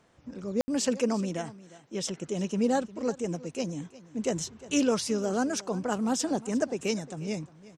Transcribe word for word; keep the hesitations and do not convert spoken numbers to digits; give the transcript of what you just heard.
El gobierno es el que no mira y es el que tiene que mirar por la tienda pequeña, ¿me entiendes? Y los ciudadanos comprar más en la tienda pequeña también.